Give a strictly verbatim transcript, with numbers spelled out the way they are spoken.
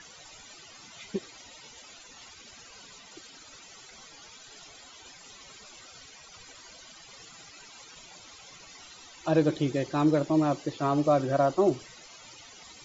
अरे तो ठीक है, काम करता हूँ मैं, आपके शाम को आज घर आता हूँ,